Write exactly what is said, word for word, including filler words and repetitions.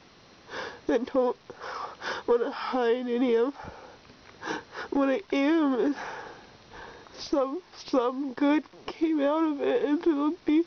I don't want to hide any of what I am. Some, some good came out of it, and it'll be